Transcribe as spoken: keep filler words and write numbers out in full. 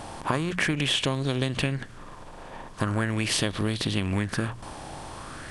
Are you truly stronger, Linton, than when we separated in winter?